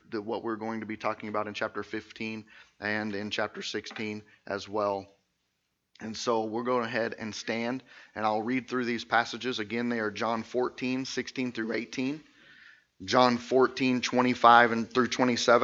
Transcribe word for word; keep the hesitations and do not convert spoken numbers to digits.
the, what we're going to be talking about in chapter fifteen and in chapter sixteen as well. And so we're going ahead and stand, and I'll read through these passages. Again, they are John fourteen, sixteen through eighteen, John fourteen, twenty-five and through twenty-seven.